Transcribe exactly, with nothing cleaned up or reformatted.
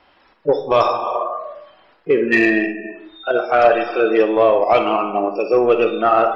عقبة ابن الحارث رضي الله عنه أنه تزوج ابنة